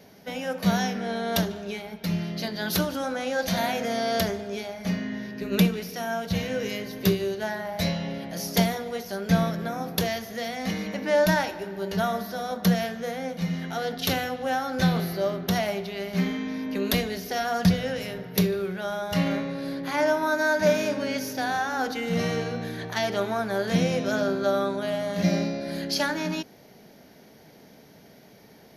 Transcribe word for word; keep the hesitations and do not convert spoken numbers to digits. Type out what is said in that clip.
没有快门耶，想唱首说没有台灯耶。Come me without you, it feel like I stand without no no feeling. It feel like you would know so clearly. Our chat will know so pages. Come me without you, if you run. I don't wanna live without you. I don't wanna live alone. 想念你。